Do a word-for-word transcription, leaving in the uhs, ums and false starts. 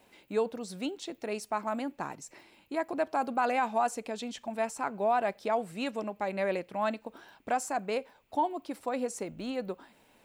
e outros vinte e três parlamentares. E é com o deputado Baleia Rossi que a gente conversa agora aqui ao vivo no painel eletrônico para saber como que foi recebido